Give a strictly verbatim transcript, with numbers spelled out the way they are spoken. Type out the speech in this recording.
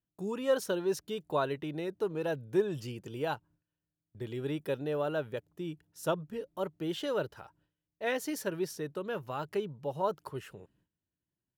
Courier service की quality ने तो मेरा दिल जीत लिया। डिलीवरी करने वाला व्यक्ति सभ्य और पेशेवर था। ऐसी सर्विस से तो मैं वाकई बहुत खुश हूँ।